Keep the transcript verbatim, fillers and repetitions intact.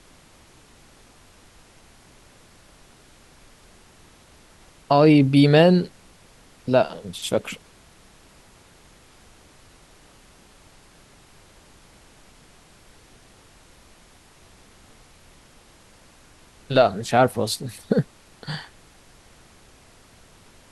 اي بي مان. لا مش فاكره. لا مش عارفه اصلا.